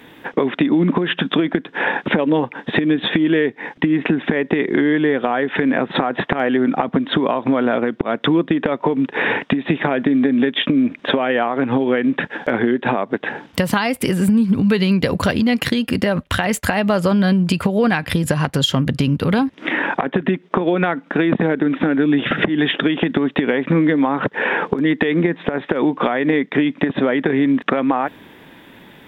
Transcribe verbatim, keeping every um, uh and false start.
auf die Unkosten drückt. Ferner sind es viele Diesel, Fette, Öle, Reifen, Ersatzteile und ab und zu auch mal eine Reparatur, die da kommt, die sich halt in den letzten zwei Jahren horrend erhöht haben. Das heißt, es ist nicht unbedingt der Ukraine-Krieg der Preistreiber, sondern die Corona-Krise hat es schon bedingt, oder? Also die Corona-Krise hat uns natürlich viele Striche durch die Rechnung gemacht und ich denke jetzt, dass der Ukraine-Krieg das weiterhin dramatisch